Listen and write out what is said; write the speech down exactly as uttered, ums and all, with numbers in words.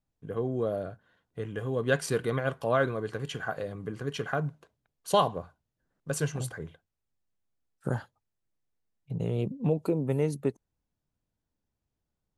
اللي هو اللي هو بيكسر جميع القواعد وما بيلتفتش لحق، يعني ما بيلتفتش لحد. صعبة بس مش أيوة، مستحيل. فاهم. يعني ممكن بنسبة